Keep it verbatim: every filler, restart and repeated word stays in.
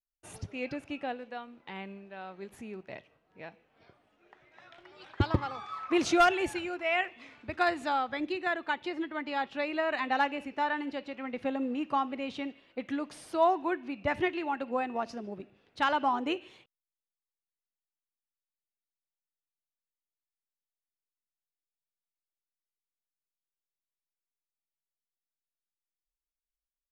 Theaters ki kaludam, and uh, we'll see you there. Yeah. Hello, hello. We'll surely see you there because uh, Venki garu cut chesinatuvanti aa trailer and alage Sitara nunchi vacchetuvanti film mee combination, it looks so good. We definitely want to go and watch the movie. Chala baagundi.